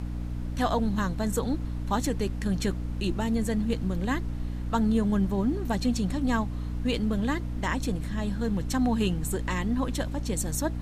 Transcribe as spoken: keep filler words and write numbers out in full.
Theo ông Hoàng Văn Dũng, Phó Chủ tịch Thường trực Ủy ban Nhân dân huyện Mường Lát, bằng nhiều nguồn vốn và chương trình khác nhau, huyện Mường Lát đã triển khai hơn một trăm mô hình dự án hỗ trợ phát triển sản xuất